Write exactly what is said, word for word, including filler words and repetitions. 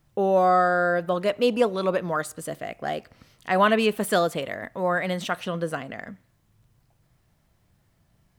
or they'll get maybe a little bit more specific, like I want to be a facilitator or an instructional designer.